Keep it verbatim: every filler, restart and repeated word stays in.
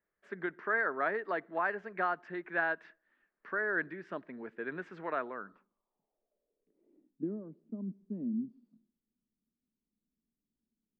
It's a good prayer, right? Like, why doesn't God take that prayer and do something with it? And this is what I learned. There are some sins